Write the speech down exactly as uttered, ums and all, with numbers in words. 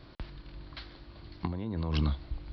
мне не нужно